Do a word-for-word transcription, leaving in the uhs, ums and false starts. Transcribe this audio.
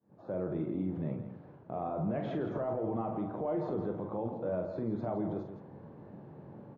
Saturday evening. Uh, next year, travel will not be quite so difficult, uh, seeing as how we've just